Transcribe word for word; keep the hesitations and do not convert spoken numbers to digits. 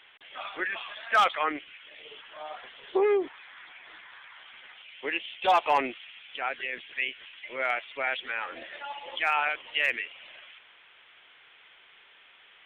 We're just stuck on... Woo! We're just stuck on goddamn space. We're at Splash Mountain. God damn it.